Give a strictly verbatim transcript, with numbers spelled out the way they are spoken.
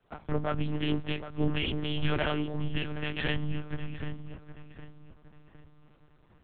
Probabilmente come migliora un decennio.